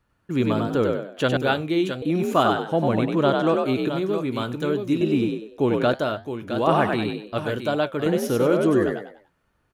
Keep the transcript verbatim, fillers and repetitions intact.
विमानतळ, चंगांगेई, इम्फाल हो मणिपूरांतलो एकमेव विमानतळ दिल्ली, कोलकाता, गुवाहाटी, अगरतला कडेन सरळ जोडला.